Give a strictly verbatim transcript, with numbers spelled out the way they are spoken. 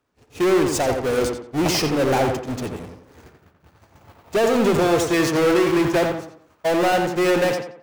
Here in South Wales, we shouldn't allow to continue. Dozens of horses were illegally dumped on land here next